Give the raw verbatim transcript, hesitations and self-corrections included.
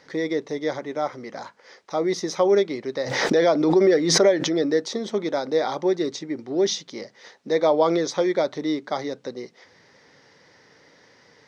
그에게 되게 하리라 함이라. 다윗이 사울에게 이르되 내가 누구며 이스라엘 중에 내 친속이라 내 아버지의 집이 무엇이기에 내가 왕의 사위가 되리이까 하였더니